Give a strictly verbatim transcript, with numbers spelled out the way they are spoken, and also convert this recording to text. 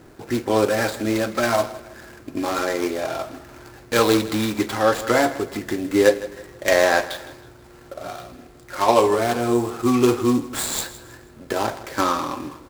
People had asked me about my uh, L E D guitar strap, which you can get at um, Colorado Hula Hoops dot com.